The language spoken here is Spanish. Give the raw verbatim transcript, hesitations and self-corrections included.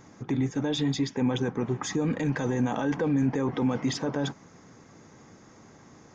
utilizadas en sistemas de producción en cadena altamente automatizadas